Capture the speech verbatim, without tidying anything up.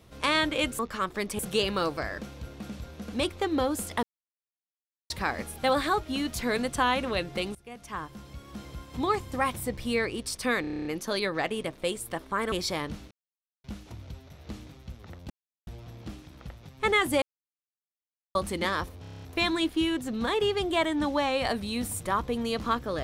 And it's confrontation game over. Make the most of cards that will help you turn the tide when things get tough. More threats appear each turn until you're ready to face the final mission. And as if it's enough, Family Feuds might even get in the way of you stopping the apocalypse.